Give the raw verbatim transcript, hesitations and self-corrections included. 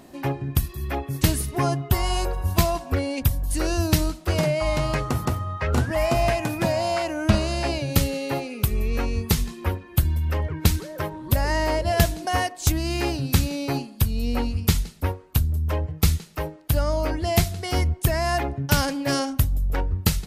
Just what big for me to get. Red, red ring, light up my tree. Don't let me down, oh no.